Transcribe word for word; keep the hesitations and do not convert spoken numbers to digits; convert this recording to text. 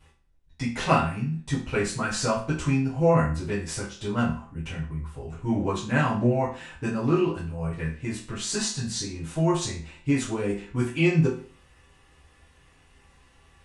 "Decline to place myself between the horns of any such dilemma," returned Wingfold, who was now more than a little annoyed at his persistency in forcing his way within the